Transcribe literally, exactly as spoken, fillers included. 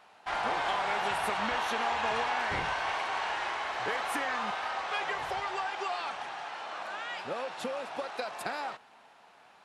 Oh, there's a submission on the way. It's in. Figure four leg lock. No choice but to tap.